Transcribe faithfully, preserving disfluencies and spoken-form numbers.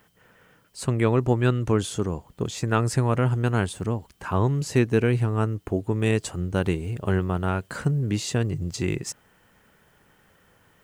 성경을 보면 볼수록 또 신앙생활을 하면 할수록 다음 세대를 향한 복음의 전달이 얼마나 큰 미션인지